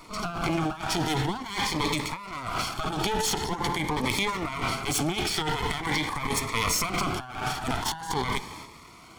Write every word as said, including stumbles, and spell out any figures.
And no action, there's one action that you cannot, but will give support to people in the here and now, is make sure that energy credits play a central part in a cost of living